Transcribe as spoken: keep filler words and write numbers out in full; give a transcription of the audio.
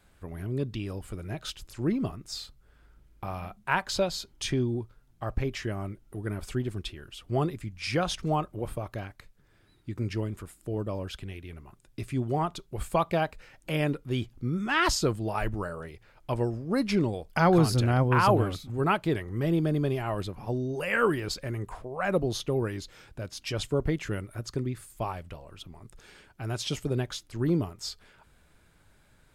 We're having a deal for the next three months. Uh, access to our Patreon. We're going to have three different tiers. One, if you just want Wafakak, you can join for four dollars Canadian a month. If you want Wafakak and the massive library of original hours content, and hours, hours, and hours, we're not kidding, many, many, many hours of hilarious and incredible stories, that's just for our Patreon. That's going to be five dollars a month. And that's just for the next three months.